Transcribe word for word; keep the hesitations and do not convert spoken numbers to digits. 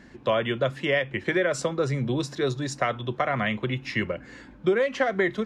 da FIEP, Federação das Indústrias do Estado do Paraná, em Curitiba. Durante a abertura